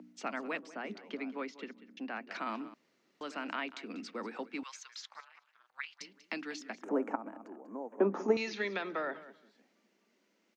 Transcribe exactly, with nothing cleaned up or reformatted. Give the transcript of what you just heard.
It's on our website, giving voice to depression dot com, as well as on iTunes, where we hope you will subscribe, rate, and respectfully comment. And please remember,